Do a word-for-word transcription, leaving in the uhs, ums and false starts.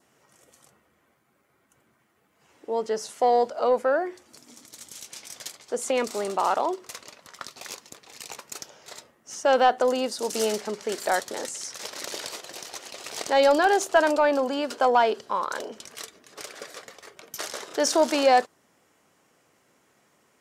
We'll just fold over the sampling bottle so that the leaves will be in complete darkness. Now you'll notice that I'm going to leave the light on. This will be a